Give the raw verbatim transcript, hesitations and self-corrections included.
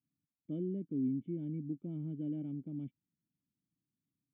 तल्हे कवींची आनी बुकां आहा जाल्यार आमकां मातशें